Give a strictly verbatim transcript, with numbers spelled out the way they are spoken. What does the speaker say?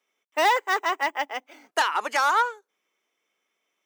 打不着。